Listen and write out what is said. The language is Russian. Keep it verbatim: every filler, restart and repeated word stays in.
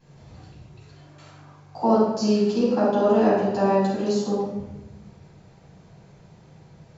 кот дикий который обитает в лесу